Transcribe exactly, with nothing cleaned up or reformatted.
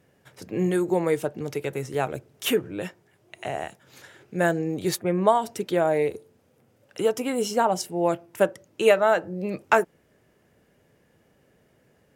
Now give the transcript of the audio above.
Så nu går man ju för att man tycker att det är så jävla kul. Eh, men just med mat tycker jag är... Jag tycker det är så jävla svårt. För att ena...